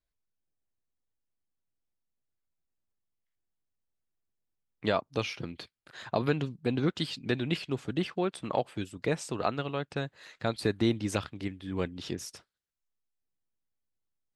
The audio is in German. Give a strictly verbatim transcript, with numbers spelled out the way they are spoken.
Ja, das stimmt. Aber wenn du, wenn du wirklich, wenn du nicht nur für dich holst, sondern auch für so Gäste oder andere Leute, kannst du ja denen die Sachen geben, die du halt nicht isst.